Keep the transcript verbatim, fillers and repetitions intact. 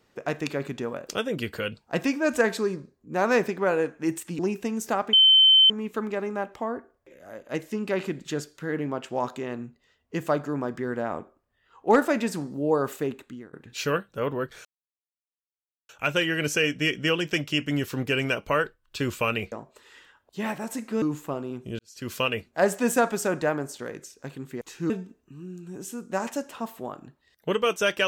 I think I could do it. I think you could. I think that's actually, now that I think about it, it's the only thing stopping me from getting that part. I, I think I could just pretty much walk in if I grew my beard out. Or if I just wore a fake beard. Sure, that would work. I thought you were going to say the the only thing keeping you from getting that part, too funny. Yeah, that's a good too funny. You're just too funny. As this episode demonstrates, I can feel too... This is, that's a tough one. What about Zach